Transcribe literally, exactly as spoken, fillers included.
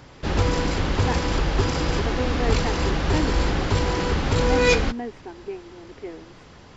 Most ungainly in appearance,